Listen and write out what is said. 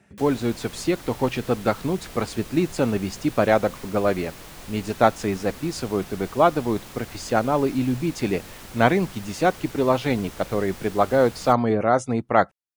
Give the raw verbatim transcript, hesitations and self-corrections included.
Пользуются все, кто хочет отдохнуть, просветлиться, навести порядок в голове. Медитации записывают и выкладывают профессионалы и любители. На рынке десятки приложений, которые предлагают самые разные практики.